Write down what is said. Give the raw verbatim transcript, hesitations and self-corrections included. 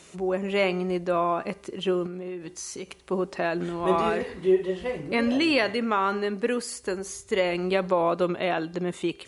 Bo en regnig dag, ett rum med utsikt på Hotell Noir. Men du, du, det regnar. En ledig man, en brusten sträng. Jag bad om eld men fick